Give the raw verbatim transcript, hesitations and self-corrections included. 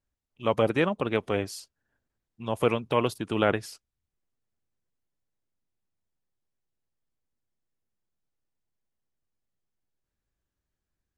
Lo perdieron porque pues no fueron todos los titulares.